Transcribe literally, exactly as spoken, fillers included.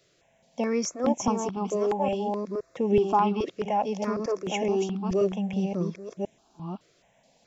There is no conceivable way to revive it without betraying working people.